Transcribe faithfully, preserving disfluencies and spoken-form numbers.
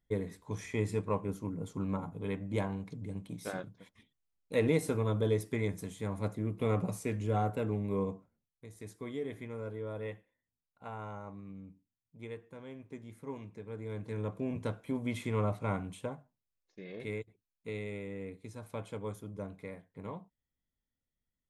scese proprio sul, sul mare, quelle bianche, bianchissime. certo. E lì è stata una bella esperienza, ci siamo fatti tutta una passeggiata lungo queste scogliere fino ad arrivare a, mm, direttamente di fronte, praticamente nella punta più vicino alla Francia, Sì, che, eh, che si affaccia poi su Dunkerque, no?